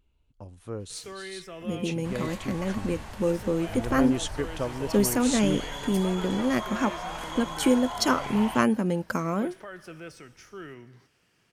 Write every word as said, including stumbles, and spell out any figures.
Bởi vì mình có cái khả năng đặc biệt đối với viết văn. Rồi sau này thì mình đúng là có học lớp chuyên, lớp chọn môn văn và mình có